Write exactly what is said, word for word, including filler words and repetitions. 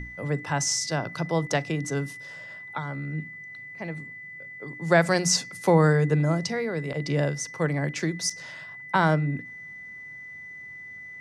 over the past uh, couple of decades of um, kind of reverence for the military or the idea of supporting our troops. Um,